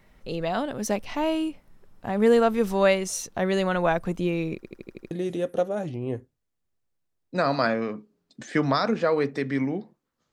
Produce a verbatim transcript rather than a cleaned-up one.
email, and it was like, hey, I really love your voice. I really want to work with you. Ele iria pra Varginha. Não, mas filmaram já o E T Bilu?